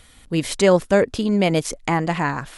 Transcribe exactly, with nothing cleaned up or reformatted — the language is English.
We've still thirteen minutes and a half.